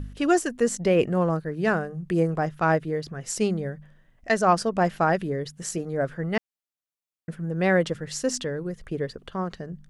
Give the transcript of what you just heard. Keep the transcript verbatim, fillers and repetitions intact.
He was at this date no longer young, being by five years my senior, as also by five years the senior of her nephew, from the marriage of her sister with Peters of Taunton.